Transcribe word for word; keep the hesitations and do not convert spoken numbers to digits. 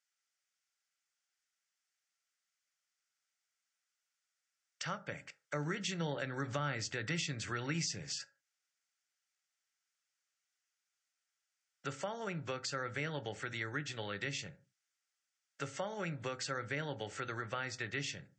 Topic: Original and Revised Editions releases. The following books are available for the original edition. The following books are available for the revised edition.